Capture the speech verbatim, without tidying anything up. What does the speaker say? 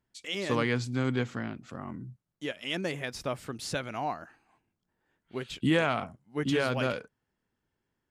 And, so I guess no different from. Yeah, and they had stuff from seven R, which yeah, which yeah, is like that,